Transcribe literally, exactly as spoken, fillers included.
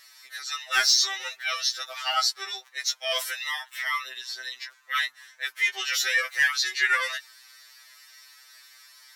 Because unless someone goes to the hospital, it's often not counted as an injury, right? If people just say, okay, I was injured on it,